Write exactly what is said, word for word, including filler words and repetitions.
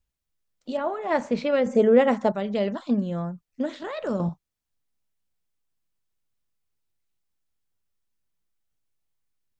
Y ahora se lleva el celular hasta para ir al baño. ¿No es raro?